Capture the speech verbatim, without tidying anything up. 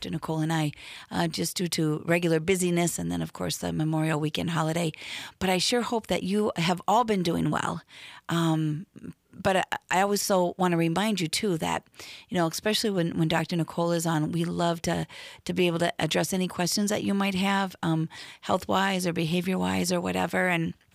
Nicole and I, uh, just due to regular busyness and then, of course, the Memorial Weekend holiday. But I sure hope that you have all been doing well. Um, but I, I also want to remind you, too, that, you know, especially when, when Doctor Nicole is on, we love to, to be able to address any questions that you might have, um, health-wise or behavior-wise or whatever. And